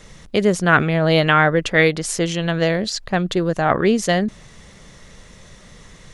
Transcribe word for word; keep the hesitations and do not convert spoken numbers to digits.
It is not merely an arbitrary decision of theirs, come to without reason.